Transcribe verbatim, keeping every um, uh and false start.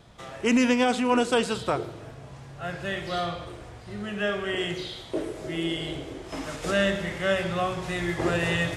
Anything else you want to say, sister? I think, well, even though we we have played, we're going along to everybody.